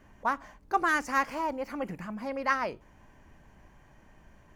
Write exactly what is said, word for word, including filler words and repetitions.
ว่าก็มาช้าแค่นี้ทำไมถึงทำให้ไม่ได้